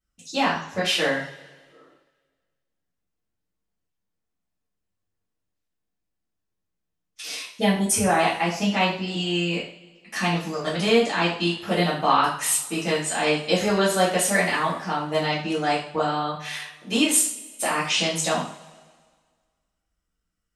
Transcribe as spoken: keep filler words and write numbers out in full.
Yeah, for sure. Yeah, me too. I I think I'd be kind of limited. I'd be put in a box because I if it was like a certain outcome, then I'd be like, well, these actions don't